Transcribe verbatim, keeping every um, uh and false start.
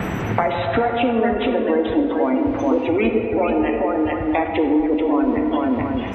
By stretching them to the breaking point with redeployment after redeployment.